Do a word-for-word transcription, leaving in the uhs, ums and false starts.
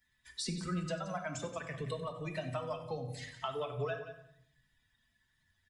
Sincronitzat amb la cançó perquè tothom la pugui cantar al balcó. Eduard Bolet.